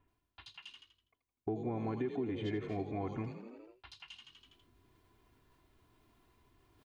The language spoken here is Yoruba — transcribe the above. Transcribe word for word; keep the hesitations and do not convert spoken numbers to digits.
Ogún ọmọdé kò lè ṣeré fún ogún ọdún.